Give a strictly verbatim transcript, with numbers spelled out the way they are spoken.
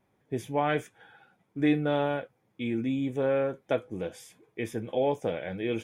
His wife, Lina Ilieva Douglas, is an author and illustrator.